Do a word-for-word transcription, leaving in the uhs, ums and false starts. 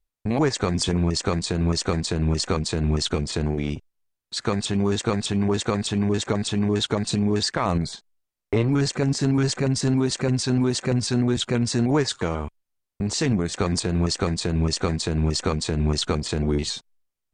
Wisconsin, Wisconsin, Wisconsin, Wisconsin, Wisconsin, we. Wisconsin, Wisconsin, Wisconsin, Wisconsin, Wisconsin, Wisconsin. In Wisconsin, Wisconsin, Wisconsin, Wisconsin, Wisconsin, Wisco. In Wisconsin, Wisconsin, Wisconsin, Wisconsin, Wisconsin, Wisconsin, Wis.